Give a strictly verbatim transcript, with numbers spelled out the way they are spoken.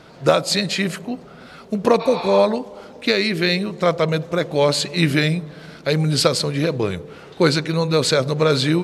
dado científico, um protocolo que aí vem o tratamento precoce e vem a imunização de rebanho, coisa que não deu certo no Brasil.